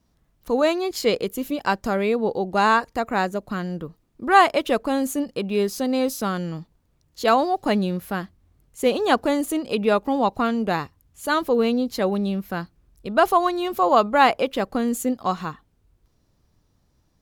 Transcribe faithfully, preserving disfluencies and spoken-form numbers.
Fa w'ani kyerɛ atifi atɔre wɔ Oguaa Takraze kwan do. Bere a atwa kwansin aduɔson ason no, kyea wo ho kɔ nyimfa. Sɛ inya kwansin aduɔkron wɔ kwan do a, san fa w'ani kyerɛ wo nyimfa. Ebɛfa wo nyimfa wɔ bere a atwa kwansin ɔha.